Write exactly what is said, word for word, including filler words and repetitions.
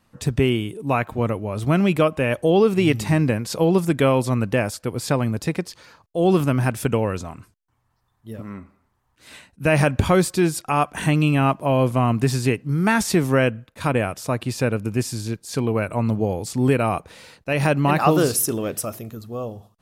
to be like what it was. When we got there, all of the mm. attendants, all of the girls on the desk that were selling the tickets, all of them had fedoras on. Yeah. Mm. They had posters up, hanging up of um, This Is It. Massive red cutouts, like you said, of the This Is It silhouette on the walls, lit up. They had Michael's... And other silhouettes, I think, as well.